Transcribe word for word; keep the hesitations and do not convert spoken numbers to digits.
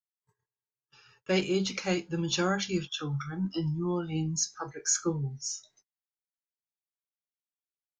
They educate the majority of children in New Orleans public schools.